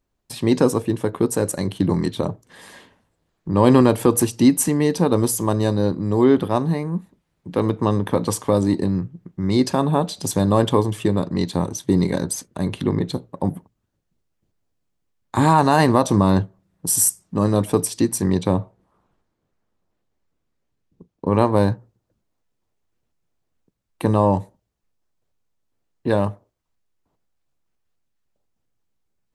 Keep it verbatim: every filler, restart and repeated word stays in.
Meter ist auf jeden Fall kürzer als ein Kilometer. neunhundertvierzig Dezimeter, da müsste man ja eine Null dranhängen, damit man qua- das quasi in Metern hat. Das wären neuntausendvierhundert Meter, ist weniger als ein Kilometer. Ob- Ah, nein, warte mal. Es ist neunhundertvierzig Dezimeter, oder? Weil, genau, ja.